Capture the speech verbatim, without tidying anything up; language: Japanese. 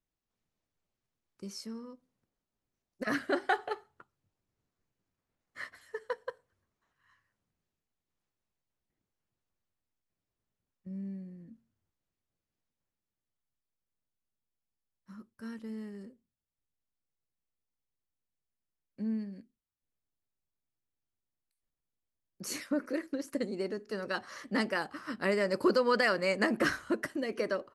でしょ？うん。わかる。うん。枕の下に入れるっていうのが、なんか、あれだよね、子供だよね。なんかわかんないけど。